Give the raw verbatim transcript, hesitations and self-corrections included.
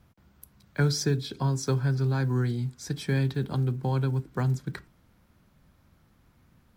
Osage also has a library, situated on the border with Brunswick.